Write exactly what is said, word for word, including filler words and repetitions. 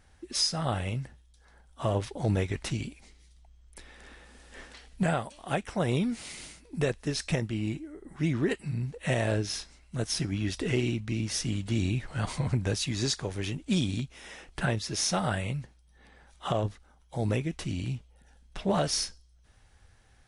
sine of omega t. Now, I claim that this can be rewritten as, let's see, we used A, B, C, D. Well, let's use this coefficient, E, times the sine of omega t plus